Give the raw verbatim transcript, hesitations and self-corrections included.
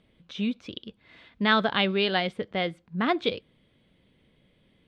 duty. Now that I realize that there's magic